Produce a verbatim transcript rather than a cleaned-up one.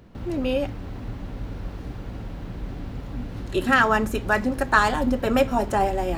ไม่มีอีกห้าวันสิบวันฉันก็ตายแล้วจะไปไม่พอใจอะไรอ่ะ